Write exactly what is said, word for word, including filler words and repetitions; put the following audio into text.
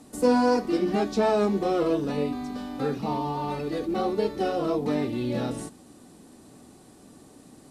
Sudden her chamberlain, her heart it melted away as